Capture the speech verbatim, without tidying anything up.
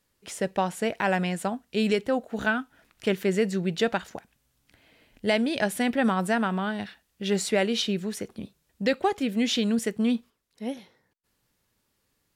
qui se passait à la maison et il était au courant qu'elle faisait du Ouija parfois. L'ami a simplement dit à ma mère « Je suis allée chez vous cette nuit. » « De quoi t'es venue chez nous cette nuit? » Hey.